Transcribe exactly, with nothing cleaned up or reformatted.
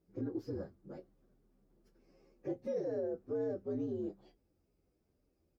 kena usaha. Baik. Kata apa, apa ni